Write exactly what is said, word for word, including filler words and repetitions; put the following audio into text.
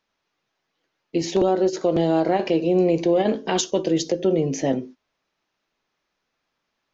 Izugarrizko negarrak egin nituen asko tristetu nintzen.